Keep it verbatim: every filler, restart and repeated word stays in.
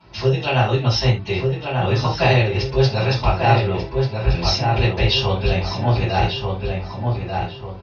Fue declarado inocente, fue declarado lo dejó caer después de respaldarlo, después de respaldarlo el peso de la incomodidad, de la incomodidad.